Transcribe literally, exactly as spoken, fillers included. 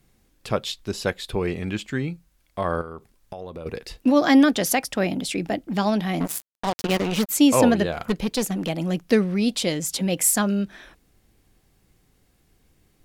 touch the sex toy industry are all about it. Well, and not just sex toy industry, but Valentine's altogether. You should see some oh, of the, yeah. the pitches I'm getting, like the reaches to make some